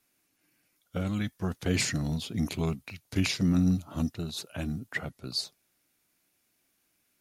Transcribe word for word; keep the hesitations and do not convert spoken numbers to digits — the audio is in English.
Early professions included fishermen, hunters, and trappers.